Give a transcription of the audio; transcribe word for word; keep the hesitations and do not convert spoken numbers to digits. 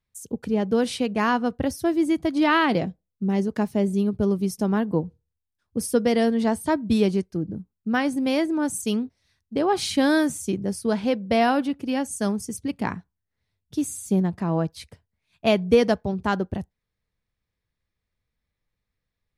O criador chegava para sua visita diária, mas o cafezinho, pelo visto, amargou. O soberano já sabia de tudo, mas mesmo assim, deu a chance da sua rebelde criação se explicar. Que cena caótica! É dedo apontado para